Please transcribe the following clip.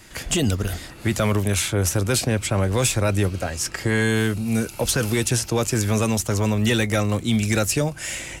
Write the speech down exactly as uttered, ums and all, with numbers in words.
Dzień dobry. Witam również serdecznie. Przemek Woś, Radio Gdańsk. Obserwujecie sytuację związaną z tak zwaną nielegalną imigracją.